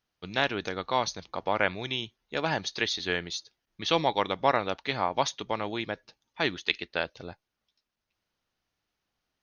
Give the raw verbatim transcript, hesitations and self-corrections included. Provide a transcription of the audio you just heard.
Närvidega kaasneb ka parem uni ja vähem stressisöömist, mis omakorda parandab keha vastupanuvõimet haigustekitajatele.